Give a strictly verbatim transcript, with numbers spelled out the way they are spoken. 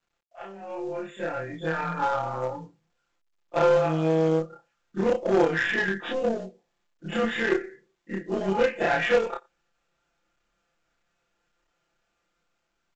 呃，我想一下哈，呃，如果是住，就是我们假设。